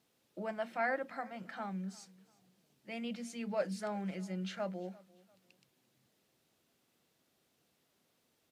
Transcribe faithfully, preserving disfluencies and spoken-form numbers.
when the fire department comes, they need to see what zone is in trouble.